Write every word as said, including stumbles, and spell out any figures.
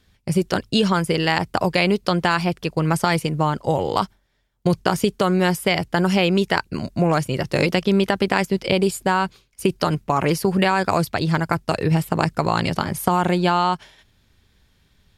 Ja sitten on ihan silleen, että okei, nyt on tämä hetki, kun mä saisin vaan olla. Mutta sitten on myös se, että no hei, mitä, mulla olisi niitä töitäkin, mitä pitäisi nyt edistää. Sitten on parisuhdeaika, olisipa ihana katsoa yhdessä vaikka vaan jotain sarjaa.